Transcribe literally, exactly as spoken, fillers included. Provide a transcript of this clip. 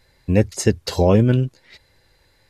Netze träumen.